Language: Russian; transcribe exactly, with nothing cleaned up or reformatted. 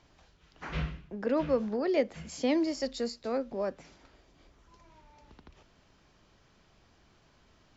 группа bullet семьдесят шестой год